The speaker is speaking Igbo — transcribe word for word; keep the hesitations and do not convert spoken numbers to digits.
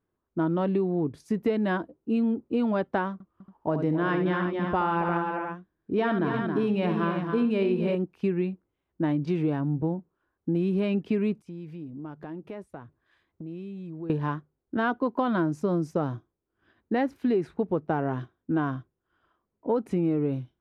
na Nollywood site na inweta ọdịnaya mpaghara yana inye ha inye ihe nkiri Naịjirịa mbụ na ihe nkiri T V maka nkesa na iyiwe ha. N'akụkọ na nso nso a, Netflix kwupụtara na o tinyere